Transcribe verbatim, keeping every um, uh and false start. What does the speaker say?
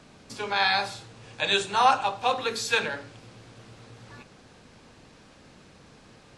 to Mass and is not a public sinner,